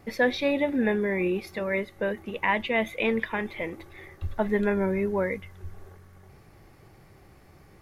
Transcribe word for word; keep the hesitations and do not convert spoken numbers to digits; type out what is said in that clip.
Associative memory stores both the address and content of the memory word.